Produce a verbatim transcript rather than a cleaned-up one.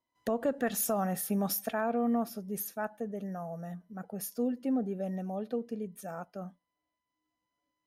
Poche persone si mostrarono soddisfatte del nome, ma quest'ultimo divenne molto utilizzato.